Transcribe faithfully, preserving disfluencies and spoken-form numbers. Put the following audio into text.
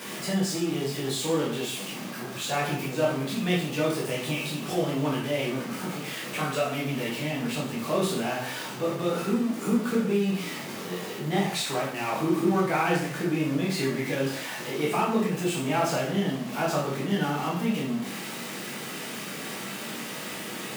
Tennessee is, is sort of just stacking things up, and we keep making jokes that they can't keep pulling one a day. Turns out maybe they can, or something close to that. But but who who could be next right now? Who who are guys that could be in the mix here? Because if I'm looking at this from the outside in, outside looking in, I'm thinking